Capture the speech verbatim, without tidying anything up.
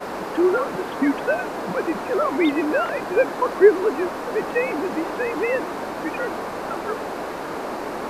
Do not dispute that, but it cannot be denied that for privileges of a team that these same men return.